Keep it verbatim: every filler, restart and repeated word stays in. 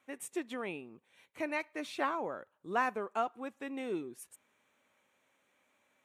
It's to dream. Connect the shower. Lather up with the news.